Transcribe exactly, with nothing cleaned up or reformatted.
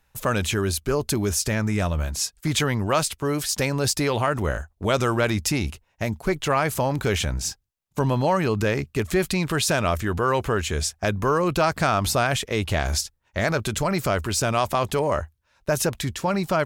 Furniture is built to withstand the elements, featuring rust-proof stainless steel hardware, weather-ready teak, and quick-dry foam cushions. For Memorial Day, get fifteen percent off your Burrow purchase at burrow.com slash ACAST and up to twenty-five percent off outdoor. That's up to twenty-five